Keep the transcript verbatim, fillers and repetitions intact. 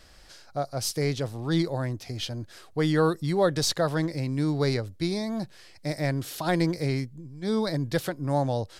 a, a stage of reorientation where you're you are discovering a new way of being and, and finding a new and different normal